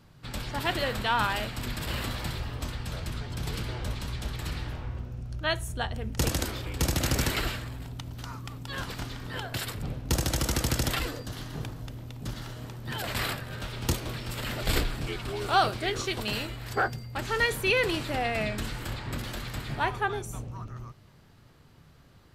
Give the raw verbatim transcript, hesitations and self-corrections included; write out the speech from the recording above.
So I had to die. Let's let him take the shoot. Oh, don't shoot me. Why can't I see anything? Why can't I see?